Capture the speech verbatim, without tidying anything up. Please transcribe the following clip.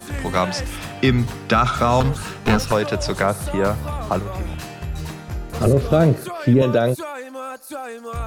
Programms im Dachraum. Der ist heute zu Gast hier. Hallo Timo. Hallo Frank, vielen Dank.